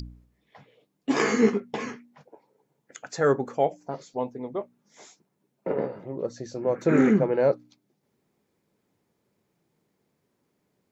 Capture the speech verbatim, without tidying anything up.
A terrible cough, that's one thing I've got. I see some artillery coming out.